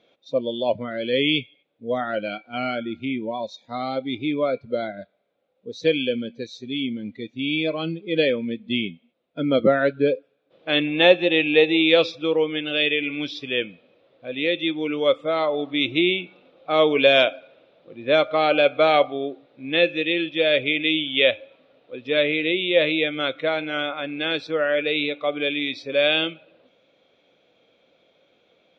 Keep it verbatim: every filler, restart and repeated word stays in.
صلى الله عليه وعلى آله وأصحابه وأتباعه وسلم تسليما كثيرا إلى يوم الدين. أما بعد، النذر الذي يصدر من غير المسلم هل يجب الوفاء به أو لا؟ ولذا قال باب نذر الجاهلية، والجاهلية هي ما كان الناس عليه قبل الإسلام